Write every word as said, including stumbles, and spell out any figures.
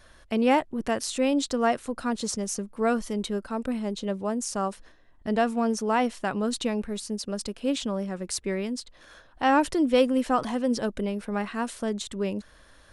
And yet, with that strange, delightful consciousness of growth into a comprehension of oneself and of one's life that most young persons must occasionally have experienced, I often vaguely felt heavens opening for my half-fledged wings.